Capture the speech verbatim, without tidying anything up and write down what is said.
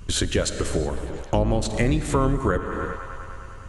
suggest before. Almost any firm grip